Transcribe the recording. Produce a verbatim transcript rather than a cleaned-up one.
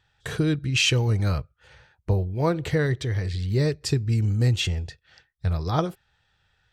could be showing up, but one character has yet to be mentioned, and a lot of